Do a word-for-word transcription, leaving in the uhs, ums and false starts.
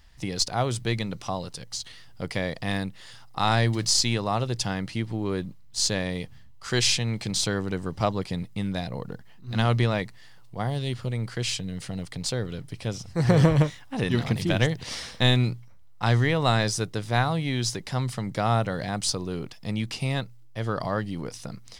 atheist, I was big into politics, okay? And I would see a lot of the time people would say Christian, conservative, Republican in that order. Mm-hmm. And I would be like, why are they putting Christian in front of conservative? Because I, I didn't You're know confused. any better. And I realized that the values that come from God are absolute, and you can't ever argue with them.